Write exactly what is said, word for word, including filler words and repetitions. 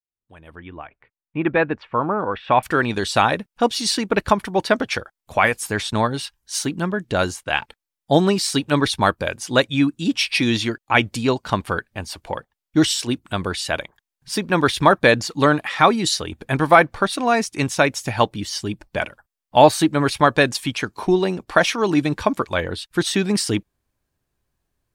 whenever you like. Need a bed that's firmer or softer on either side? Helps you sleep at a comfortable temperature. Quiets their snores? Sleep Number does that. Only Sleep Number smart beds let you each choose your ideal comfort and support, your Sleep Number setting. Sleep Number smart beds learn how you sleep and provide personalized insights to help you sleep better. All Sleep Number smart beds feature cooling, pressure-relieving comfort layers for soothing sleep